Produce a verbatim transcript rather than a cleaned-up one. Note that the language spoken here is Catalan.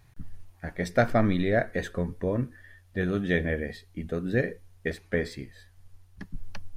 Aquesta família es compon de dos gèneres i dotze espècies.